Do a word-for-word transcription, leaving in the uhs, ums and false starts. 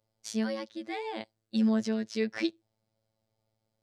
塩焼きで芋焼酎食い。